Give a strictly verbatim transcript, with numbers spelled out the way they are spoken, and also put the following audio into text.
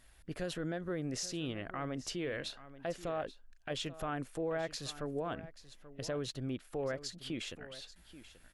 Because remembering the scene at Armentières, I thought I should find four axes for one, as I was to meet four executioners.